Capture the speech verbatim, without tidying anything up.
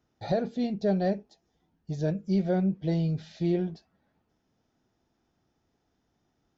A healthy Internet is an even playing field